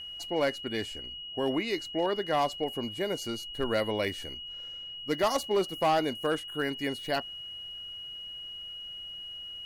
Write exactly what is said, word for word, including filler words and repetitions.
Gospel Expedition, where we explore the gospel from Genesis to Revelation. The gospel is defined in First Corinthians chapter